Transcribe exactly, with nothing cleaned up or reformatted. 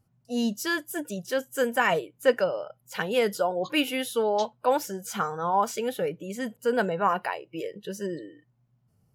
以就是自己就正在这个产业中，我必须说工时长然后薪水低是真的没办法改变，就是